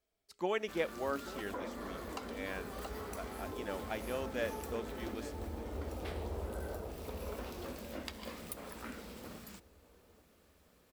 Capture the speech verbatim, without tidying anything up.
It's going to get worse here this week, and uh, you know, I know that those of you listening.